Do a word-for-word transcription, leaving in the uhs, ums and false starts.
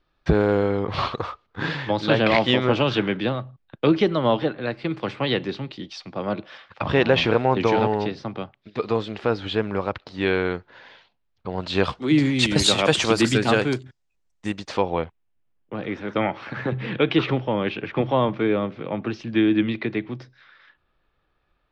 Euh, Bon, ça, La j'aime, enfin, crime. franchement, j'aimais bien. Ok, non, mais en vrai, la crime, franchement, il y a des sons qui, qui sont pas mal. Après, là, je suis Enfin, vraiment il y a du rap qui dans, est sympa. dans dans une phase où j'aime le rap qui, euh, comment dire, Oui, je sais pas oui, le si, je sais pas rap si tu qui vois ce que ça veut débite un dire, qui peu. des beats forts, ouais. Ouais, exactement. Ok, je comprends, ouais, je, je comprends un peu, un peu, un peu le style de, de musique que t'écoutes.